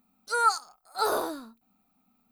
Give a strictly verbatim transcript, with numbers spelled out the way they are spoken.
Ugh, ugh.